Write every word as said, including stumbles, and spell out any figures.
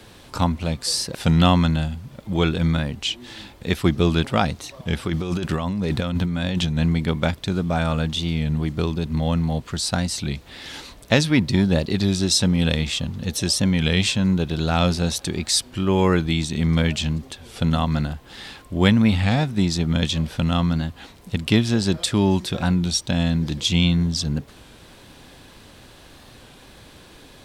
complex phenomena will emerge if we build it right. If we build it wrong, they don't emerge, and then we go back to the biology and we build it more and more precisely. As we do that, it is a simulation. It's a simulation that allows us to explore these emergent phenomena. When we have these emergent phenomena, it gives us a tool to understand the genes and the